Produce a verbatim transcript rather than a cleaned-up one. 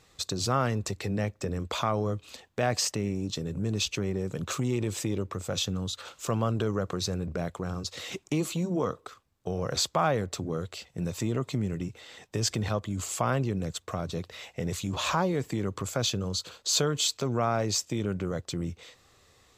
It's designed to connect and empower backstage and administrative and creative theater professionals from underrepresented backgrounds. If you work or aspire to work in the theater community, this can help you find your next project. And if you hire theater professionals, search the Rise Theater Directory